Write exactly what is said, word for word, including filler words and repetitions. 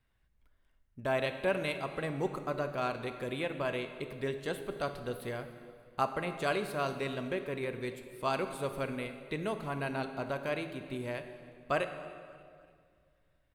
director ਨੇ ਆਪਣੇ ਮੁੱਖ ਅਦਾਕਾਰ ਦੇ ਕਰੀਅਰ ਬਾਰੇ ਇੱਕ ਦਿਲਚਸਪ ਤੱਥ ਦੱਸਿਆ, ਆਪਣੇ ਚਾਲ੍ਹੀ ਸਾਲ ਦੇ ਲੰਬੇ ਕਰੀਅਰ ਵਿੱਚ ਫਾਰੁਖ ਜਫਰ ਨੇ ਤਿੰਨੋਂ ਖਾਨਾਂ ਨਾਲ ਅਦਾਕਾਰੀ ਕੀਤੀ ਹੈ, ਪਰ